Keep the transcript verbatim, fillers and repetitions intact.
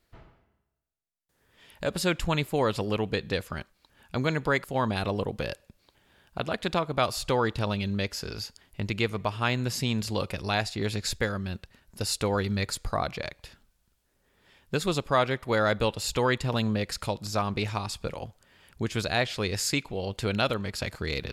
Episode twenty-four is a little bit different. I'm going to break format a little bit. I'd like to talk about storytelling in mixes, and to give a behind-the-scenes look at last year's experiment, the Story Mix Project. This was a project where I built a storytelling mix called Zombie Hospital, which was actually a sequel to another mix I created,